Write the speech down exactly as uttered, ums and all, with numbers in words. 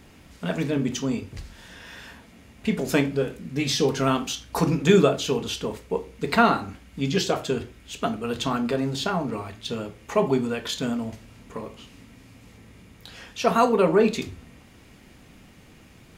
and everything in between. People think that these sort of amps couldn't do that sort of stuff, but they can. You just have to spend a bit of time getting the sound right, uh, probably with external products. So how would I rate it?